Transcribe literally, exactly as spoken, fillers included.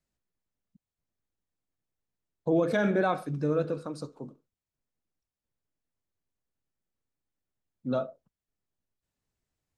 هو كان بيلعب في الدوريات الخمسة الكبرى. لا.